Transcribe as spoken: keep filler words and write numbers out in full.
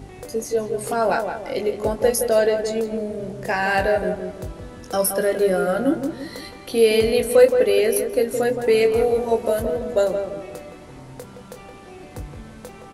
não sei se já ouviu falar. Ele conta a história de um cara australiano que ele foi preso, que ele foi pego roubando um banco.